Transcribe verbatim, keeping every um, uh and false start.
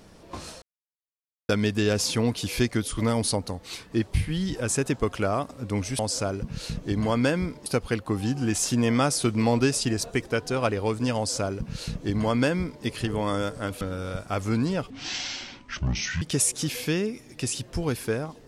La médiation qui fait que soudain on s'entend. Et puis à cette époque-là, donc juste en salle, et moi-même, juste après le Covid, les cinémas se demandaient si les spectateurs allaient revenir en salle. Et moi-même, écrivant un, un, un, à venir, je me suis dit, qu'est-ce qu'il fait, qu'est-ce qu'il pourrait faire